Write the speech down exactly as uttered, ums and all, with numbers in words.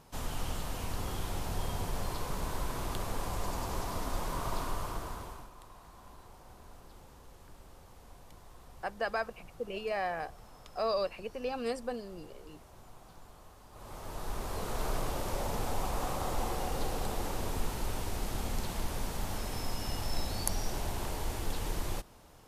ابدا بقى بالحاجات اللي هي اه اه الحاجات اللي هي مناسبه ل-